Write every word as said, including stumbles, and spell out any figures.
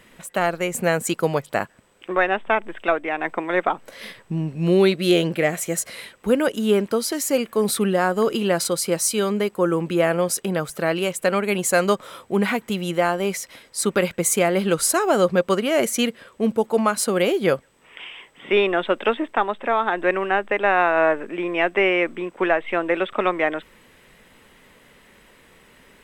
Buenas tardes, Nancy, ¿cómo está? Buenas tardes, Claudiana, ¿cómo le va? Muy bien, gracias. Bueno, y entonces el Consulado y la Asociación de Colombianos en Australia están organizando unas actividades súper especiales los sábados. ¿Me podría decir un poco más sobre ello? Sí, nosotros estamos trabajando en una de las líneas de vinculación de los colombianos